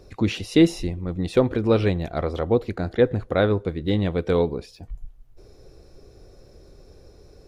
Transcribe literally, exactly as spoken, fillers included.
В текущей сессии мы внесем предложение о разработке конкретных правил поведения в этой области.